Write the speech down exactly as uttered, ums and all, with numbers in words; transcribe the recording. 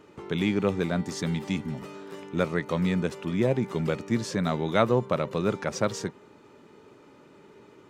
Peligros del antisemitismo. Le recomienda estudiar y convertirse en abogado para poder casarse